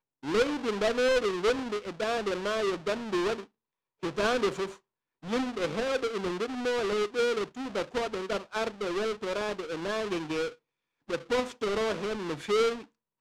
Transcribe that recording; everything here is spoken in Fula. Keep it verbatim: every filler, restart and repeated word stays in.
leydi ndaneeri ngondi e daande maayo Gambi waɗi hitaande fof yimɓe heewɓe ina ngummoo leyɗeele tuubakooɓe ngam arde weltoraade e naange ngee ɓe poftoro heen no feewi